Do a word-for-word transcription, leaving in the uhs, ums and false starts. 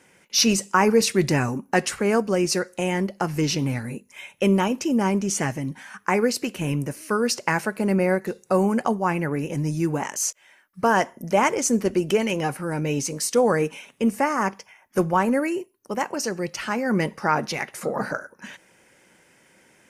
She's Iris Rideau, a trailblazer and a visionary. In nineteen ninety-seven, Iris became the first African-American to own a winery in the U S. But that isn't the beginning of her amazing story. In fact, the winery, well, that was a retirement project for her.